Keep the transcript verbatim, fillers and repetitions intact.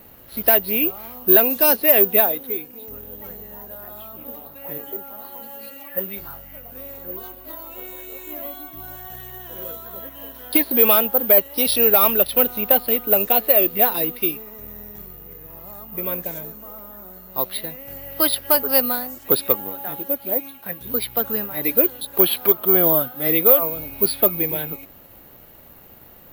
सीता जी लंका से अयोध्या आए थे। किस विमान पर बैठ के श्री राम लक्ष्मण सीता सहित लंका से अयोध्या आए थे? विमान का नाम? ऑप्शन पुष्पक विमान। पुष्पक विमान, वेरी गुड, राइट। पुष्पक विमान, वेरी गुड। पुष्पक विमान, वेरी गुड। पुष्पक विमान।